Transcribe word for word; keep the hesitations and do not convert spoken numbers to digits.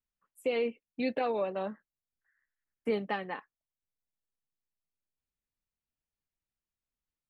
现在又到我了，简单的。